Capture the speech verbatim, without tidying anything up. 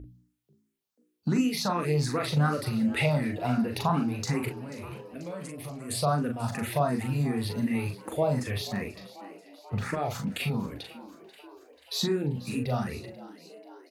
Lee saw his rationality impaired and autonomy taken away, emerging from the asylum after five years in a quieter state, but far from cured. Soon he died,